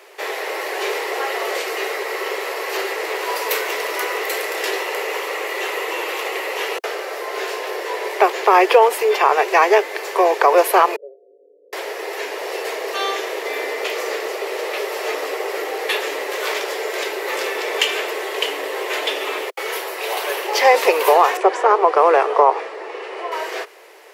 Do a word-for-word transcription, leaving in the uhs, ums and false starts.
特快裝先產啦，廿一個九一三。青蘋果啊，十三個九兩個。